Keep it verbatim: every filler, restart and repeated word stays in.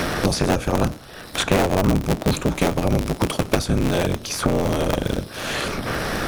dans ces affaires-là. Parce qu'il y a vraiment beaucoup, je trouve qu'il y a vraiment beaucoup trop de personnes euh, qui sont... Euh,